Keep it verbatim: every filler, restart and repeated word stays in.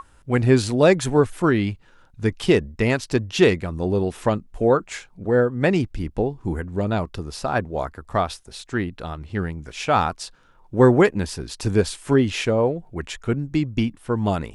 When his legs were free, the kid danced a jig on the little front porch, where many people who had run out to the sidewalk across the street on hearing the shots were witnesses to this free show which couldn't be beat for money.